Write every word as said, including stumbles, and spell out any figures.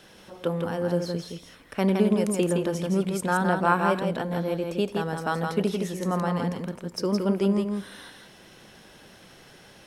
Also, dass ich keine Lügen erzähle und dass ich möglichst nah an der Wahrheit und an der Realität damals war. Natürlich ist es immer meine Interpretation von Dingen.